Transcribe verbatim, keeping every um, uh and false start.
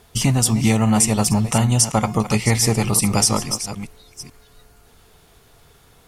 Los indígenas huyeron hacia las montañas para protegerse de los invasores.